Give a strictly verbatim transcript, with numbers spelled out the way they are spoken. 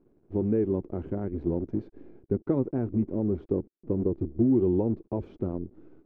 van Nederland agrarisch land is, dan kan het eigenlijk niet anders dat, dan dat de boeren land afstaan